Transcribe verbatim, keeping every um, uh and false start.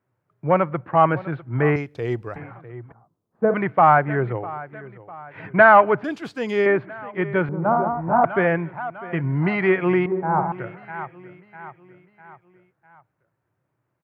One of the promises made to Abraham. seventy-five years old. Now, what's interesting is it does not happen immediately after.